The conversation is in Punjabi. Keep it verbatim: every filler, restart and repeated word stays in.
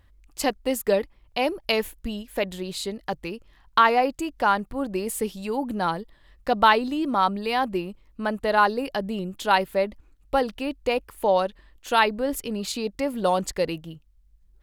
Chhattisgarh M F P federation ਅਤੇ ਆਈ ਆਈ ਟੀ ਕਾਨਪੁਰ ਦੇ ਸਹਿਯੋਗ ਨਾਲ ਕਬਾਇਲੀ ਮਾਮਲਿਆਂ ਦੇ ਮੰਤਰਾਲੇ ਅਧੀਨ ਟ੍ਰਾਈਫ਼ੈੱਡ, ਭਲਕੇ tech for tribals initiative launch ਕਰੇਗੀ।